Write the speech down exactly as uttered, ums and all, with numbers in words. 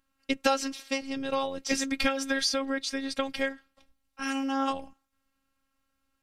It doesn't fit him at all. It's Is it because they're so rich they just don't care? I don't know.